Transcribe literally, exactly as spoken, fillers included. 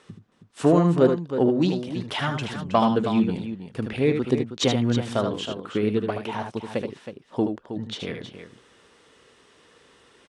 formed but a weak counterfeit bond of union compared with the genuine fellowship created by Catholic faith, hope, and charity.